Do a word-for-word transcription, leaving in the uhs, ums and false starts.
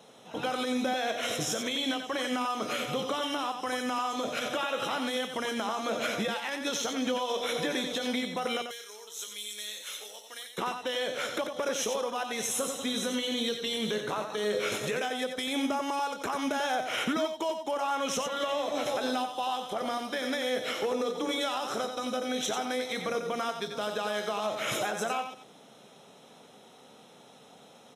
कर लेंदा है, जमीन अपने नाम, दुकान अपने नाम, कारखाने अपने नाम, या इंज समझो जिहड़ी चंगी बरलबे रोड जमीन है वो अपने खाते, कपर शोर वाली सस्ती जमीन यतीम दे खाते, जेड़ा यतीम दा माल खांदा है। लोगों कुरान सुन लो, अल्लाह पाक फरमाते ने उन्हें दुनिया आखिरत अंदर निशाने इबरत बना दिता जाएगा। जरा